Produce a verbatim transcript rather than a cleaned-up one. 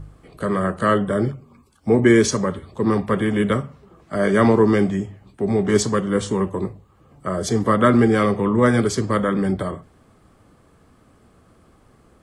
kana kal dan mo be sabati comme parti leader yamaro mendi pour mo be sabati la sur kono simpa dal men yalan ko luanya de simpa dal mental